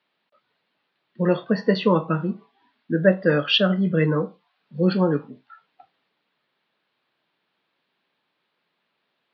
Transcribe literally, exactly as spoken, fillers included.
Pour leurs prestations à Paris, le batteur Charlie Brennan rejoint le groupe.